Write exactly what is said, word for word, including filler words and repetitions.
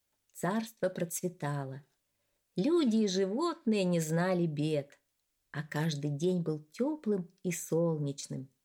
Царство процветало. Люди и животные не знали бед, а каждый день был теплым и солнечным.